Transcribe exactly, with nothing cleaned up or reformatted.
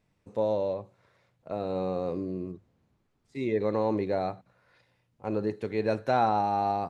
un po' ehm, sì, economica. Hanno detto che in realtà